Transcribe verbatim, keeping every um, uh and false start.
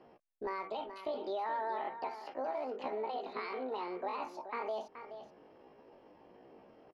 Mae grip fideo o'r dysgwr yn cymryd rhan mewn gwers addysg.